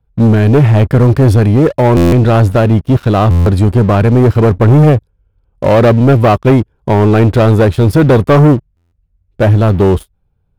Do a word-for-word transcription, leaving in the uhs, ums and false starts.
میں نے ہیکروں کے ذریعے آن لائن رازداری کی خلاف ورزیوں کے بارے میں یہ خبر پڑھی ہے اور اب میں واقعی آن لائن ٹرانزیکشن سے ڈرتا ہوں۔ پہلا دوست